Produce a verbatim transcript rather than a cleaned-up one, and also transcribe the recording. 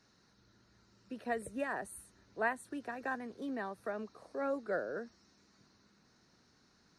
Because yes, last week I got an email from Kroger